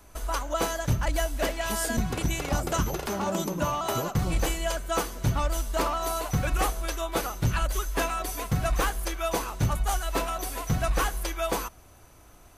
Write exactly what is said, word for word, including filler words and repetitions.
احوالك ايام جايالك كتير يا صاحبي هردالك كتير يا صاحبي هردالك اضرب في دومنا على طول تنفذ ده محسي بوعى اصل انا بنفذ ده محسي بوعى